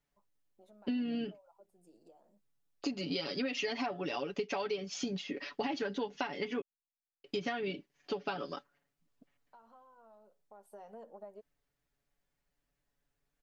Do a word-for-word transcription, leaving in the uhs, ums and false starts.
你是买嗯，然后自己腌？自己腌，因为实在太无聊了，得找点兴趣。我还喜欢做饭，但是也相当于做饭了嘛。啊，哇塞，那我感觉